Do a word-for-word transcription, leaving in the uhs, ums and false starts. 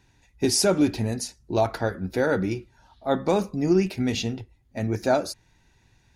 His sub-lieutenants, Lockhart and Farabee, are both newly commissioned and without